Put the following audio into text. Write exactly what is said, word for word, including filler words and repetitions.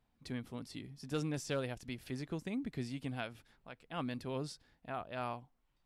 to influence you. So it doesn't necessarily have to be a physical thing, because you can have, like, our mentors, our our